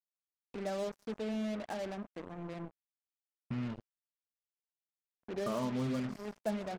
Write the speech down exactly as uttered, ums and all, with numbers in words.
Y la voz súper adelante también. Mm. Pero oh, muy bueno. Me gusta a mí también.